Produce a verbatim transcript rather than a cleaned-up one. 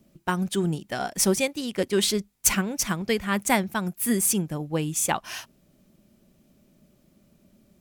帮助你的。首先第一个就是常常对他绽放自信的微笑。